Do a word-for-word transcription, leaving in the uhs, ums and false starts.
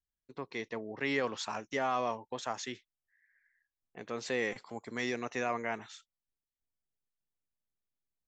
que te aburría o lo salteabas o cosas así. Entonces, como que medio no te daban ganas.